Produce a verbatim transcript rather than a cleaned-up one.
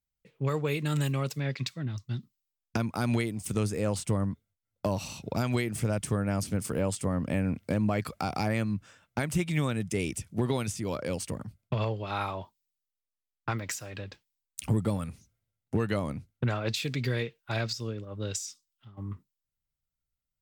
We're waiting on that North American tour announcement. I'm I'm waiting for those Alestorm. Oh, I'm waiting for that tour announcement for Alestorm. And and Mike, I, I am I'm taking you on a date. We're going to see Alestorm. Oh wow, I'm excited. We're going. We're going. No, it should be great. I absolutely love this. Um,